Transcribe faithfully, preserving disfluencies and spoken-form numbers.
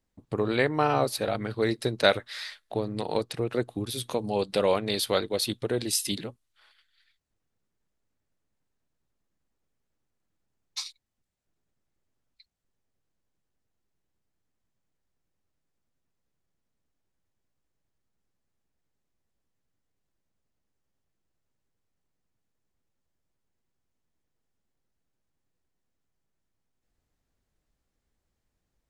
problema, será mejor intentar con otros recursos como drones o algo así por el estilo.